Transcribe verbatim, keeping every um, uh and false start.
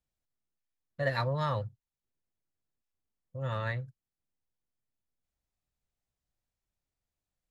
Tới được ông đúng không? Đúng rồi.